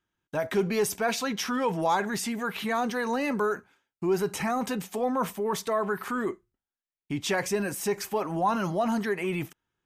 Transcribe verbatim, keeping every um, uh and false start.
That could be especially true of wide receiver Keandre Lambert, who is a talented former four-star recruit. He checks in at six foot one and one hundred eighty